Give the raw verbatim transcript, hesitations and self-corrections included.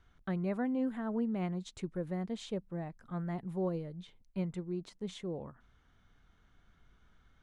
I never knew how we managed to prevent a shipwreck on that voyage and to reach the shore.